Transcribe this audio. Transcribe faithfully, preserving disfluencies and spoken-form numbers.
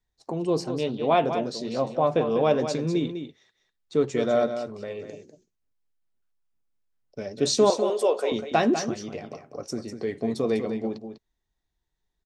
工作层面以外的东西，要花费额外的精力，就觉得挺累的。对，就希望工作可以单纯一点吧，我自己对工作的一个目的。